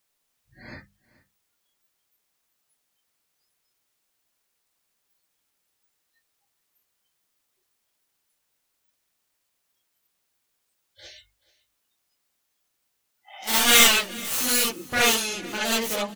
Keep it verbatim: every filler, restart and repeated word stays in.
Eh, sì, poi magari se